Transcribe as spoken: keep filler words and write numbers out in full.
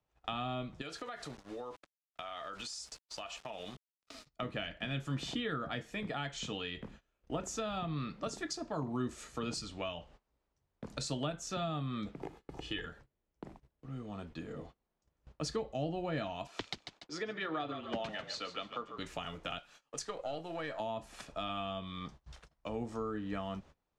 Um, yeah, let's go back to warp, uh, or just slash home. Okay, and then from here, I think actually, let's um, let's fix up our roof for this as well. So let's um, here. What do we want to do? Let's go all the way off. This is going to be a rather long episode, but I'm perfectly fine with that. Let's go all the way off um, over yon